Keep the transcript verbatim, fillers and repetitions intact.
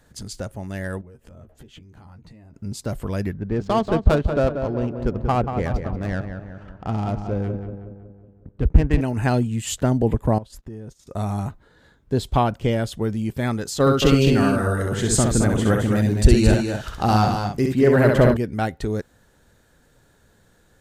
and stuff on there with uh, fishing content and stuff related to this. Also post up a link to the podcast on there. Uh, so depending on how you stumbled across this uh, this podcast, whether you found it searching or it was just something that was recommended to you, uh, if you ever have trouble getting back to it,